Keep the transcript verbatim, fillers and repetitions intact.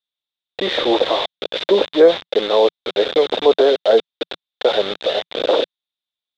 Die Schufa ist durch ihr genaues Berechnungsmodell als Geheimnis eingetragen.